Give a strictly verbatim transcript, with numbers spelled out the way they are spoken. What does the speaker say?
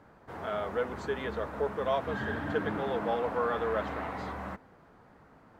Uh, Redwood City is our corporate office and typical of all of our other restaurants.